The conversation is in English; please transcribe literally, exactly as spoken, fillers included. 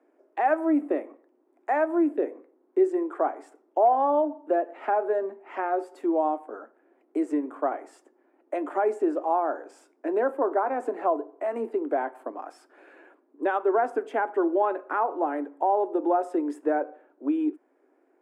Everything, everything is in Christ. All that heaven has to offer is in Christ. And Christ is ours. And therefore, God hasn't held anything back from us. Now, the rest of chapter one outlined all of the blessings that we